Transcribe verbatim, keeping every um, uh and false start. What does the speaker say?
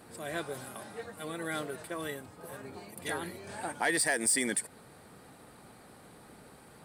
So I have been out. I went around with Kelly and, and John. I just hadn't seen the